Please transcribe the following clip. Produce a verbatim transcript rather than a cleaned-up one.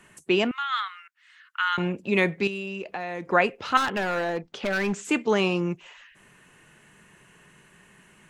be a mum, um, you know, be a great partner, a caring sibling.